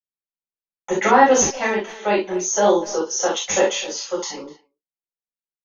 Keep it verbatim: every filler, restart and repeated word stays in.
The drivers carried the freight themselves over such treacherous footing.